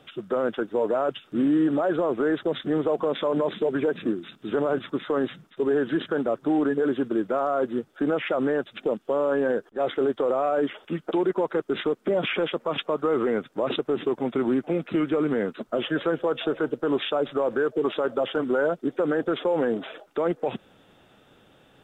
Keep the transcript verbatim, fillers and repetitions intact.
estudantes, advogados, e mais uma vez conseguimos alcançar os nossos objetivos. Fizemos as discussões sobre registro de candidatura, inelegibilidade, financiamento de campanha, gastos eleitorais, e toda e qualquer pessoa tem acesso a participar do evento. Basta a pessoa contribuir com um quilo de alimento. As inscrições podem ser feitas pelo site da O A B, pelo site da Assembleia e também pessoalmente. Então é importante